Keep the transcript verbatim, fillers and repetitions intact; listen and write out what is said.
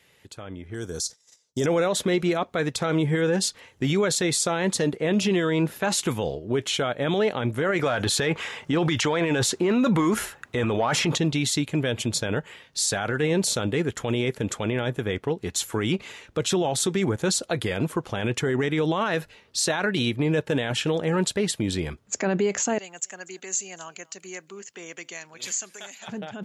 By the time you hear this. You know what else may be up by the time you hear this? The U S A Science and Engineering Festival, which, uh, Emily, I'm very glad to say, you'll be joining us in the booth in the Washington, D C Convention Center, Saturday and Sunday, the twenty-eighth and twenty-ninth of April. It's free, but you'll also be with us again for Planetary Radio Live Saturday evening at the National Air and Space Museum. It's going to be exciting. It's going to be busy, and I'll get to be a booth babe again, which is something I haven't done